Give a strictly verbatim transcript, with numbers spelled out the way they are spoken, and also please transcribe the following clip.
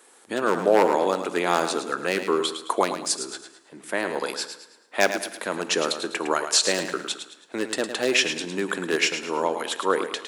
Men are moral under the eyes of their neighbors, acquaintances, and families. Habits become adjusted to right standards, and the temptations in new conditions are always great.